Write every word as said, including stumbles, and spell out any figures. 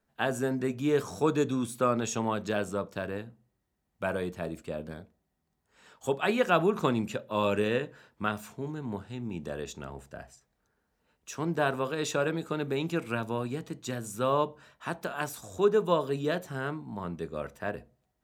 از زندگی خود دوستان شما جذاب تره برای تعریف کردن؟ خب اگه قبول کنیم که آره، مفهوم مهمی درش نهفته است، چون در واقع اشاره میکنه به اینکه روایت جذاب حتی از خود واقعیت هم ماندگارتره.